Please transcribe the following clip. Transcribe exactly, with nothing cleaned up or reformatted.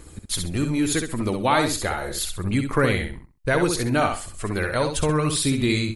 some new music from the Wise Guys from Ukraine. That was Enough from their El Toro C D,